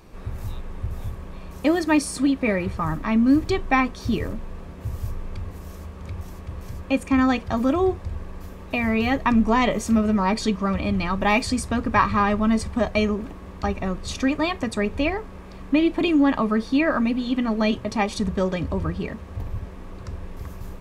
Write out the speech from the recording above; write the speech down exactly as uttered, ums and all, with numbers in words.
It was my sweet berry farm. I moved it back here. It's kind of like a little area. I'm glad some of them are actually grown in now, but I actually spoke about how I wanted to put a like a street lamp that's right there. Maybe putting one over here, or maybe even a light attached to the building over here.